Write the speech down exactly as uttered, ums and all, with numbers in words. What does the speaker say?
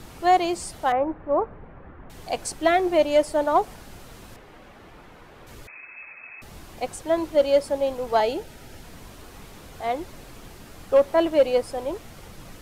Where is find through explain variation of explain variation in y and total variation in